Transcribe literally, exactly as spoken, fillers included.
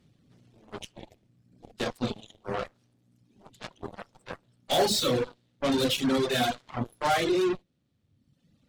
definitely enjoy. Also, I want to let you know that on Friday,